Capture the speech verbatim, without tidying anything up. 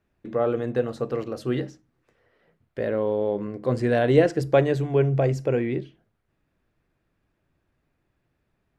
y probablemente nosotros las suyas. Pero, ¿considerarías que España es un buen país para vivir?